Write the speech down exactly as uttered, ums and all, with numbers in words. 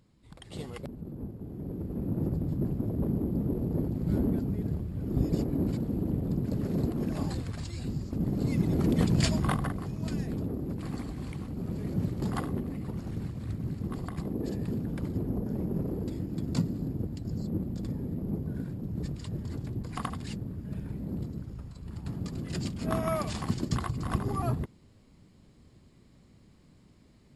Camera.